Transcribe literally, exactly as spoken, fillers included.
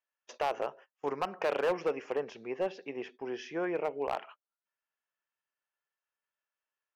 desbastada formant carreus de diferents mides i disposició irregular.